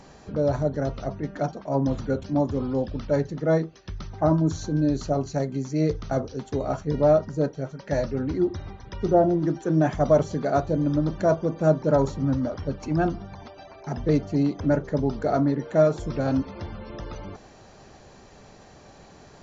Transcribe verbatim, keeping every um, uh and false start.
በሀገራት አፍሪካ ተቃውሞት ገጥሞ ዘሎ ጉዳይ ትግራይ ሐሙስ ንሳልሳይ ጊዜ ኣብ እፁ ኣኺባ ዘተካየደሉ እዩ ሱዳንን ግብፅና ሓባር ስጋኣተን ንምምካት ወተሃደራዊ ስምምዕ ፈጺመን ዓበይቲ መርከብ ውግእ ኣሜሪካ ሱዳን